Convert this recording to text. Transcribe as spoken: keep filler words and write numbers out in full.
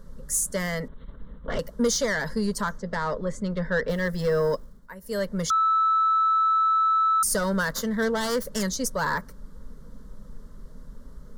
extent, like Mishara, who you talked about, listening to her interview, I feel like Mishara so much in her life, and she's black.